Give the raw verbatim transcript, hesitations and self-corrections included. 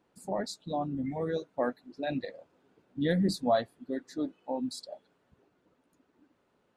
Forest Lawn Memorial Park, Glendale, near his wife Gertrude Olmsted.